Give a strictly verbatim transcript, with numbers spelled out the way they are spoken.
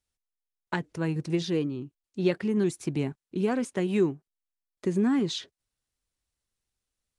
От твоих движений, я клянусь тебе, я растаю. Ты знаешь?